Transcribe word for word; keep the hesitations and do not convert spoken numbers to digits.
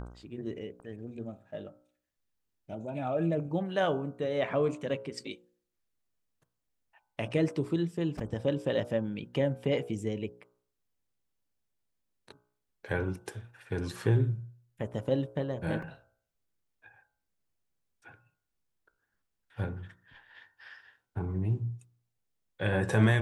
شكل تقول دماغك حلو. طب انا هقول لك جملة وانت ايه حاول تركز فيها. اكلت فلفل فتفلفل فمي، كم فاء في ذلك؟ كلت فلفل. فتفلفل فمي. آه. فل- فمي. آه. تمام.